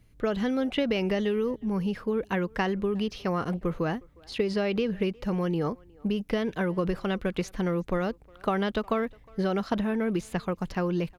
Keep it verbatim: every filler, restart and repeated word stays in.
প্ৰধানমন্ত্ৰীয়ে বেংগালুৰু, মহীশূৰ আৰু কালবুৰ্গীত সেৱা আগবঢ়োৱা শ্ৰী জয়দেৱ হৃদধমনীয় বিজ্ঞান আৰু গৱেষণা প্ৰতিষ্ঠানৰ ওপৰত কৰ্ণাটকৰ জনসাধাৰণৰ বিশ্বাসৰ কথা উল্লেখ